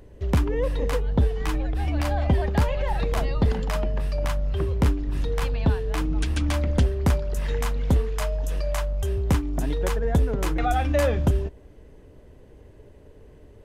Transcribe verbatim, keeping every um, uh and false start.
අනිත් පැත්තට යන්න ඕනේ. බලන්න.